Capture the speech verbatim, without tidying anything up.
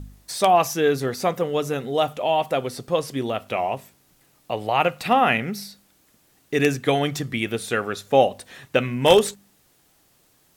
sauces or something wasn't left off that was supposed to be left off, a lot of times it is going to be the server's fault. The most